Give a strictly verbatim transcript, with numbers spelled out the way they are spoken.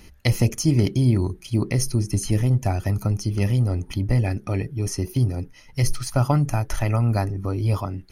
Efektive iu, kiu estus dezirinta renkonti virinon pli belan ol Josefinon, estus faronta tre longan vojiron.